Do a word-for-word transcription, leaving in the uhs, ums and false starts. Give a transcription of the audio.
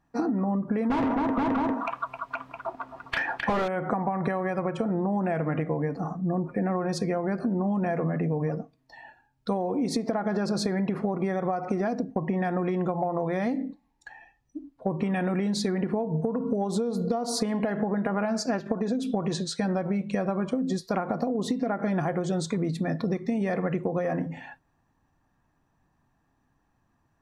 Non planar, और compound क्या हो गया था बच्चों, नॉन एरोमेटिक हो गया था। नॉन प्लेनर होने से क्या हो गया था, नॉन एरोमेटिक हो गया था। तो इसी तरह का जैसा चौहत्तर की अगर बात की जाए तो चौदह एनोलिन कंपाउंड हो गया है, चौदह एनोलिन चौहत्तर would poses the same type of interference as छियालीस। छियालीस के अंदर भी क्या था बच्चों, जिस तरह का था उसी तरह का इन हाइड्रोजन्स के बीच में। तो देखते हैं ये एरोमेटिक होगा या नहीं।